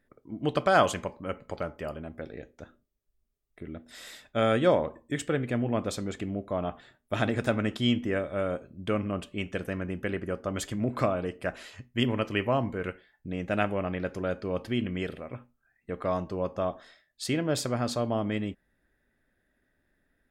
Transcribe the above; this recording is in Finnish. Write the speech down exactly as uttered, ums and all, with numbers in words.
Mutta pääosin potentiaalinen peli, että kyllä. Öö, joo, yksi peli, mikä mulla on tässä myöskin mukana, vähän niin kuin tämmöinen kiintiö öö, Donut Entertainmentin peli piti ottaa myöskin mukaan, eli viime vuonna tuli Vampyr, niin tänä vuonna niille tulee tuo Twin Mirror, joka on tuota, siinä mielessä vähän samaa meni